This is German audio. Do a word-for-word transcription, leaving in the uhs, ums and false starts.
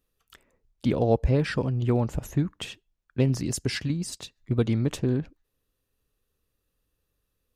Die Europäische Union verfügt, wenn sie es beschließt, über die Mittel